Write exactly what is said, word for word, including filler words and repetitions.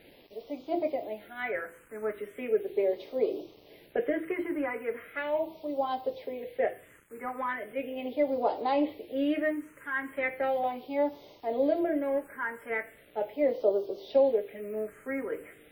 It is significantly higher than what you see with the bare tree. But this gives you the idea of how we want the tree to fit. We don't want it digging in here. We want nice, even contact all along here, and little or no contact up here so that the shoulder can move freely.